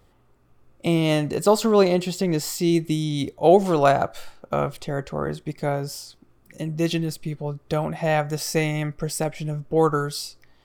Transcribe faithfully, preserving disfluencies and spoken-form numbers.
And it's also really interesting to see the overlap of territories because indigenous people don't have the same perception of borders